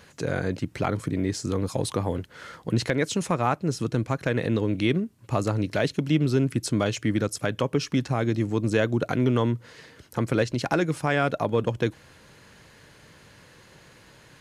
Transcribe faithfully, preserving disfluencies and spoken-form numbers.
die Planung für die nächste Saison rausgehauen. Und ich kann jetzt schon verraten, es wird ein paar kleine Änderungen geben. Ein paar Sachen, die gleich geblieben sind, wie zum Beispiel wieder zwei Doppelspieltage, die wurden sehr gut angenommen. Haben vielleicht nicht alle gefeiert, aber doch der